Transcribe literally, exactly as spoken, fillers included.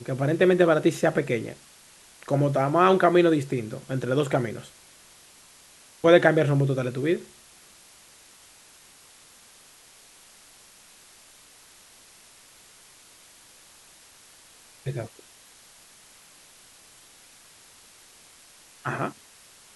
que aparentemente para ti sea pequeña, como tomar un camino distinto entre dos caminos, puede cambiar el rumbo total de tu vida. Exacto. Ajá.